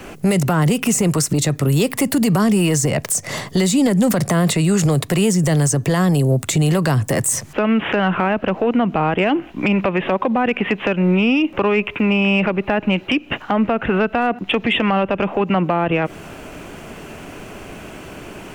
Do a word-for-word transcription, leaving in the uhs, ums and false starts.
Med barji, ki se jim posveča projekt, je tudi Barje Jezerc. Leži na dnu vrtača južno od Prezida na Zaplani v občini Logatec. Tam se nahaja prehodno barje in pa visoko barje, ki sicer ni projektni habitatni tip, ampak za ta, če opišem malo ta prehodna barja.